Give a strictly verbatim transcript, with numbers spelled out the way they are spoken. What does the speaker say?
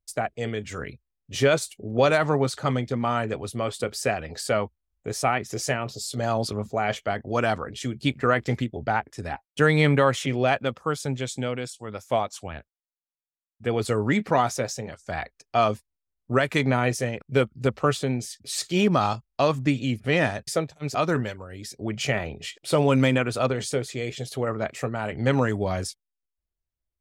that imagery, just whatever was coming to mind that was most upsetting. So the sights, the sounds, the smells of a flashback, whatever. And she would keep directing people back to that. During E M D R, she let the person just notice where the thoughts went. There was a reprocessing effect of recognizing the, the person's schema of the event. Sometimes other memories would change. Someone may notice other associations to whatever that traumatic memory was.